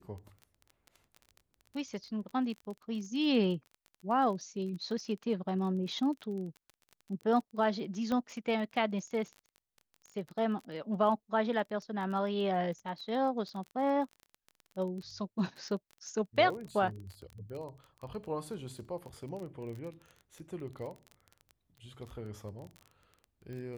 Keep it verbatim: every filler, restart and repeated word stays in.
Quoi. Oui, c'est une grande hypocrisie et waouh, c'est une société vraiment méchante où on peut encourager, disons que c'était un cas d'inceste, c'est vraiment, euh, on va encourager la personne à marier euh, sa sœur ou son frère euh, ou son, son, son Bah père, oui, c'est quoi. c'est aberrant. Après, pour l'instant, je sais pas forcément, mais pour le viol, c'était le cas, jusqu'à très récemment. Et